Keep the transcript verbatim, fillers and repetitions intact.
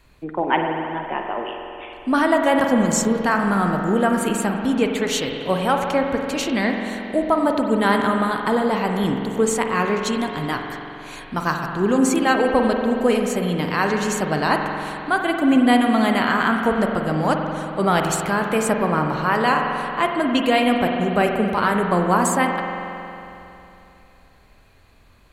kung ano mga gagawin. Mahalaga na kumonsulta ang mga magulang sa isang pediatrician o healthcare practitioner upang matugunan ang mga alalahanin tungkol sa allergy ng anak. Makakatulong sila upang matukoy ang sanhi ng allergy sa balat, magrekomenda ng mga naaangkop na paggamot o mga diskarte sa pamamahala at magbigay ng patnubay kung paano bawasan